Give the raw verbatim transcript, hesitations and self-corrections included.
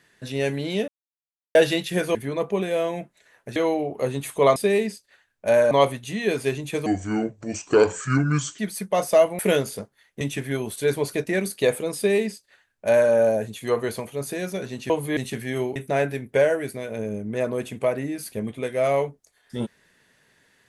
minha, e a gente resolveu Napoleão, eu, a gente ficou lá seis, é, nove dias, e a gente resolveu buscar filmes que se passavam em França. A gente viu Os Três Mosqueteiros, que é francês, é, a gente viu a versão francesa, a gente, a gente viu Midnight in Paris, né, é, Meia-Noite em Paris, que é muito legal. Sim.